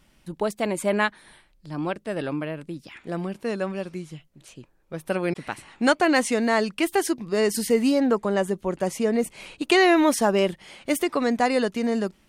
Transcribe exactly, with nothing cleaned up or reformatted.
su puesta en escena, La muerte del hombre ardilla. La muerte del hombre ardilla. Sí. Va a estar bueno. ¿Qué pasa? Nota nacional. ¿Qué está su- eh, sucediendo con las deportaciones y qué debemos saber? Este comentario lo tiene el doctor